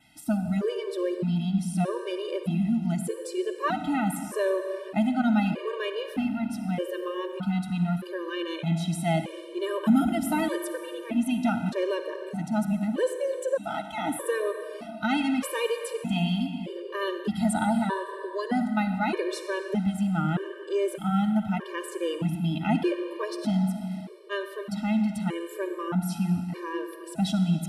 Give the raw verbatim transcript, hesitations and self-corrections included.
So really enjoyed meeting so many of you who listened to the podcast. So I think one of my one of my new favorites was a mom who came to me in North Carolina, and she said, you know, a moment of silence for meeting her Saint John, which I love that because it tells me they're listening to the podcast. So I am excited today um, because I have one of my writers from The Busy Mom is on the podcast today with me. I get questions um, from time to time from moms who have special needs